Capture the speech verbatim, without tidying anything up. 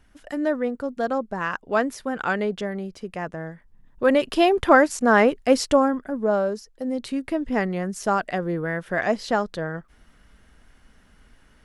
and the wrinkled little bat once went on a journey together. When it came towards night, a storm arose, and the two companions sought everywhere for a shelter.